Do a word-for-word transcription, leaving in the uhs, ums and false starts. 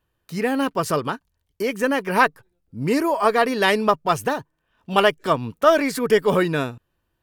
किराना पसलमा एकजना ग्राहक मेरो अगाडि लाइनमा पस्दा मलाई कम त रिस उठेको होइन।